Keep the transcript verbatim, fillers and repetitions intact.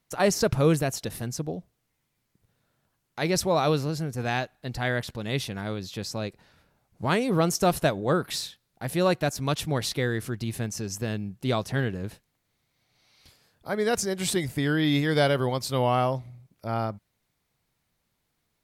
I suppose that's defensible. I guess while I was listening to that entire explanation, I was just like, why don't you run stuff that works? I feel like that's much more scary for defenses than the alternative. I mean, that's an interesting theory. You hear that every once in a while. Uh,